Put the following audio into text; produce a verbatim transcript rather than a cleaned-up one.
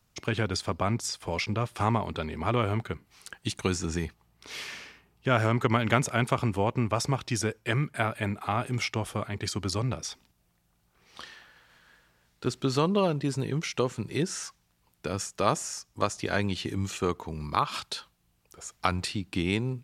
Sprecher des Verbands Forschender Pharmaunternehmen. Hallo, Herr Hömke. Ich grüße Sie. Ja, Herr Hömke, mal in ganz einfachen Worten, was macht diese mRNA-Impfstoffe eigentlich so besonders? Das Besondere an diesen Impfstoffen ist, dass das, was die eigentliche Impfwirkung macht, das Antigen,